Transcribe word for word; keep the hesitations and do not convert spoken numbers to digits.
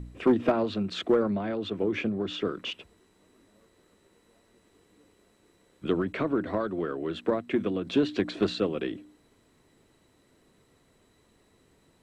three thousand square miles of ocean were searched. The recovered hardware was brought to the logistics facility.